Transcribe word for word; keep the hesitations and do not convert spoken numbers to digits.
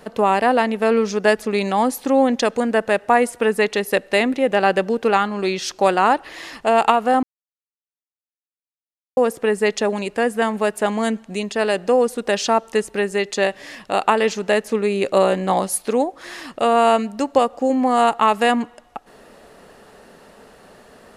la nivelul județului nostru, începând de pe paisprezece septembrie, de la debutul anului școlar, avem douăsprezece unități de învățământ din cele două sute șaptesprezece ale județului nostru, după cum avem